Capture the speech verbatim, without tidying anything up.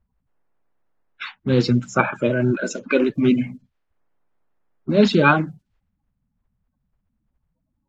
ماشي، انت صح فعلا، للاسف جلت مني. ماشي يا عم.